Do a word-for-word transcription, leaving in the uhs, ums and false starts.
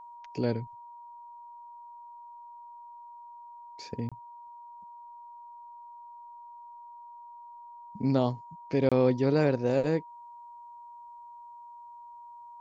claro, sí. No, pero yo la verdad,